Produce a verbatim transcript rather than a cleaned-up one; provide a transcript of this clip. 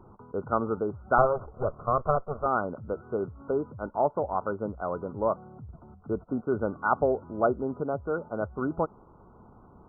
It comes with a stylish yet compact design that saves space and also offers an elegant look. It features an Apple Lightning connector and a three point